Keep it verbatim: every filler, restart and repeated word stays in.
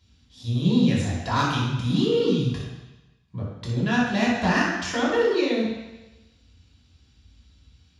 He is a dog indeed. But do not let that trouble you.